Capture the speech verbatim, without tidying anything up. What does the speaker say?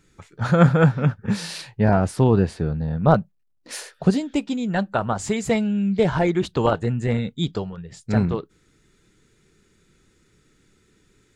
いやー、そうですよね。まあ、個人的になんか、まあ、推薦で入る人は全然いいと思うんです。うん。ちゃんと